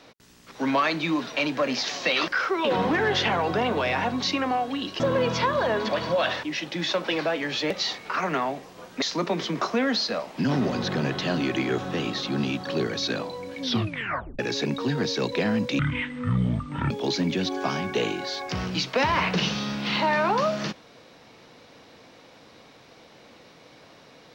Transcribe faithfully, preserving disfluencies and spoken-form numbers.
Remind you of anybody's fate? Cruel. Hey, where is Harold anyway? I haven't seen him all week. Somebody tell him. Like what? You should do something about your zits? I don't know. Slip him some Clearasil. No one's gonna tell you to your face you need Clearasil. So, medicine Clearasil guaranteed pimples in just five days. He's back. Harold?